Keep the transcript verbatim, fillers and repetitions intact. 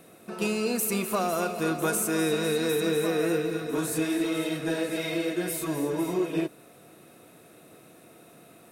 की सिफात बस गुज़रे दरे रसूल